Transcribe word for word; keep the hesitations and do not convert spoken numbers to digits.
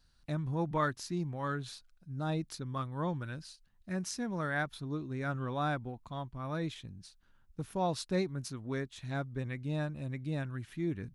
M. Hobart Seymour's Knights Among Romanists, and similar absolutely unreliable compilations, the false statements of which have been again and again refuted.